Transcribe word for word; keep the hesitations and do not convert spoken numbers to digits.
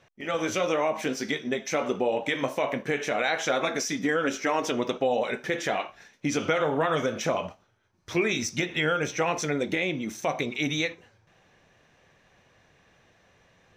You know, there's other options to get Nick Chubb the ball. Give him a fucking pitch out. Actually, I'd like to see D'Ernest Johnson with the ball and a pitch out. He's a better runner than Chubb. Please, get D'Ernest Johnson in the game, you fucking idiot.